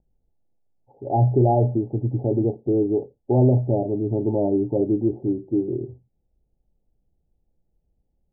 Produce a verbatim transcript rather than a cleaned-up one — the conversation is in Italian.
anche l'Aisi con tutti i soldi che ha speso, o all'esterno, non mi ricordo mai quale dei due sì, che